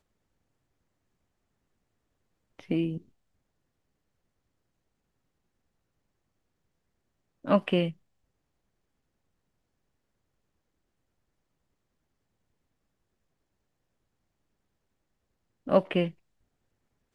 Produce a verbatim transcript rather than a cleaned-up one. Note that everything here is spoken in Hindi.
जी। ओके। ओके।